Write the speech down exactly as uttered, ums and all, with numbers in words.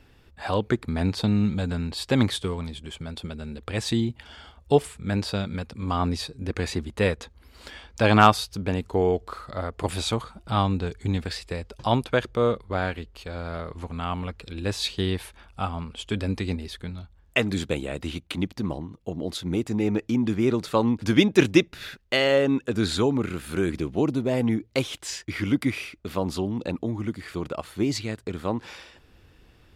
help ik mensen met een stemmingstoornis, dus mensen met een depressie of mensen met manische depressiviteit. Daarnaast ben ik ook uh, professor aan de Universiteit Antwerpen, waar ik uh, voornamelijk les geef aan studentengeneeskunde. En dus ben jij de geknipte man om ons mee te nemen in de wereld van de winterdip en de zomervreugde. Worden wij nu echt gelukkig van zon en ongelukkig door de afwezigheid ervan?